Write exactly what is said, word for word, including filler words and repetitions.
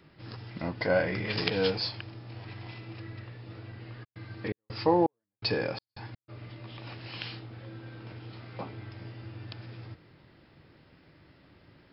Okay, it is a forward test.